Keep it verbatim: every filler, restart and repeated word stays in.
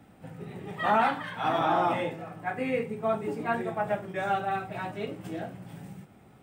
Paham? Paham. Oke. Nanti dikondisikan kepada bendahara P A C ya.